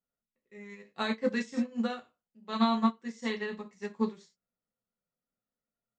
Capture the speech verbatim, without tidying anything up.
Eee, arkadaşımın da bana anlattığı şeylere bakacak olurs